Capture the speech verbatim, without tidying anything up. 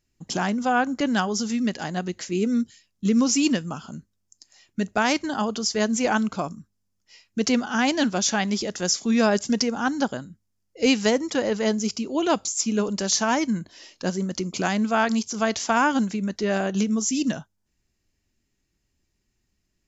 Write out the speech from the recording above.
Kleinwagen genauso wie mit einer bequemen Limousine machen. Mit beiden Autos werden Sie ankommen. Mit dem einen wahrscheinlich etwas früher als mit dem anderen. Eventuell werden sich die Urlaubsziele unterscheiden, da Sie mit dem Kleinwagen nicht so weit fahren wie mit der Limousine.